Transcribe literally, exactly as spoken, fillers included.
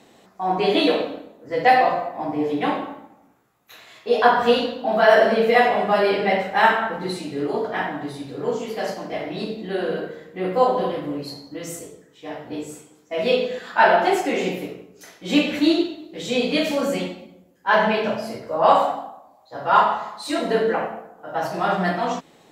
en des rayons. Vous êtes d'accord? En des rayons. Et après, on va les faire, on va les mettre un au-dessus de l'autre, un au-dessus de l'autre, jusqu'à ce qu'on termine le, le corps de révolution, le C. J'ai appelé C. Ça y est? Alors, qu'est-ce que j'ai fait? J'ai pris, j'ai déposé, admettons ce corps, ça va, sur deux plans. Parce que moi, maintenant,